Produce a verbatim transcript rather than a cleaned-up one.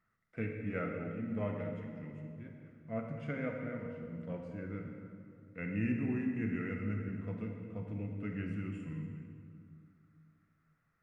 tek bir yerde olayım, daha gerçekçi olsun diye. Artık şey yapmaya başladım, tavsiye ederim. Yani yeni bir oyun geliyor ya da ne bileyim katalogda geziyorsun.